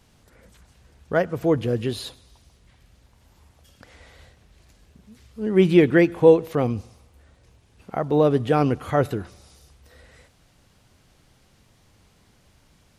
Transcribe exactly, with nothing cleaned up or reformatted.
right before Judges. Let me read you a great quote from our beloved John MacArthur.